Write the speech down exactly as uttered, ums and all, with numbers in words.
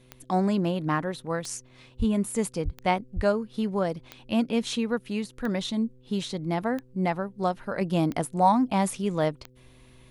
only made matters worse. He insisted that go he would, and if she refused permission, he should never, never love her again as long as he lived.